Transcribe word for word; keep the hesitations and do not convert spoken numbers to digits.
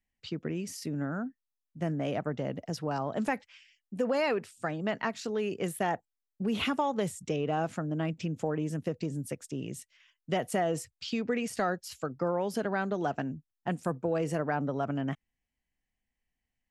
puberty sooner than they ever did as well. In fact, the way I would frame it actually is that we have all this data from the nineteen forties and fifties and sixties that says puberty starts for girls at around eleven and for boys at around eleven and a half.